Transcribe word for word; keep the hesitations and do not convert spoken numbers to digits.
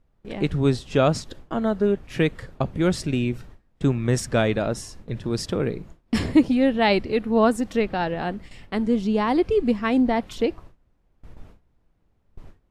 Yeah. It was just another trick up your sleeve to misguide us into a story. You're right. It was a trick, Aryan. And the reality behind that trick